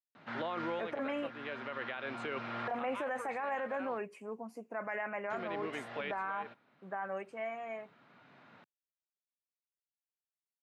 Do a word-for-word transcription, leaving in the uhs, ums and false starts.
Lawn rolling, também, that's something you guys have ever got into. Também sou dessa galera da noite, viu? Consigo trabalhar melhor à noite. Estudar, estudar à noite é